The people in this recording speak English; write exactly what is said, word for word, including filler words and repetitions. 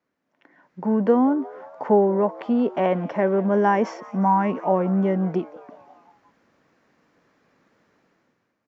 Gyudon Korokke and Caramelized Maui Onion Dip